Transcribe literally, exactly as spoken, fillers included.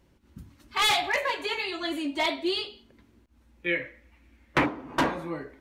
Hey, where's my dinner, you lazy deadbeat? Here. How's work?